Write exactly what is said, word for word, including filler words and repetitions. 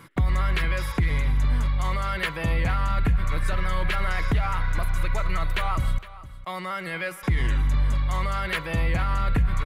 Ona nie wie z kim, ona nie wie jak, no czarno ubrana jak ja, maskę zakłada na twarz. Ona nie wie z kim, ona nie wie jak.